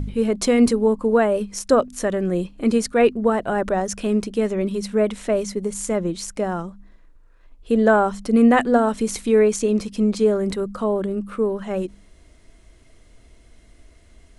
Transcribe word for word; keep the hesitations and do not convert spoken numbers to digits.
who had turned to walk away, stopped suddenly, and his great white eyebrows came together in his red face with a savage scowl. He laughed, and in that laugh his fury seemed to congeal into a cold and cruel hate.